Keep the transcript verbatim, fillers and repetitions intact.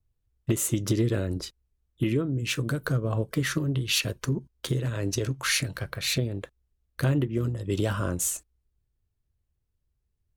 risigire erangi riri omu maisho g'akabaho k'eshonda ishatu k'erangi erikusha nka kashenda kandi byona biri ahansi.